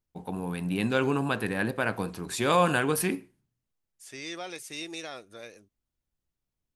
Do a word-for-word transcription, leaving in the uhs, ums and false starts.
o como vendiendo algunos materiales para construcción, algo así. Sí, vale, sí, mira,